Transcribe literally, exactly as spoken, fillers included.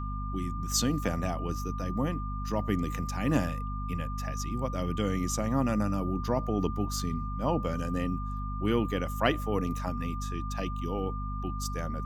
we soon found out was that they weren't dropping the container in at Tassie. What they were doing is saying, oh, no, no, no, we'll drop all the books in Melbourne and then we'll get a freight forwarding company to take your books down to